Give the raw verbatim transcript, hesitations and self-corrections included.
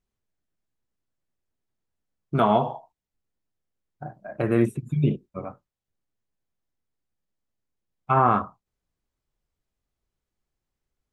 No? Eh, È degli Stati Uniti, allora. Ah,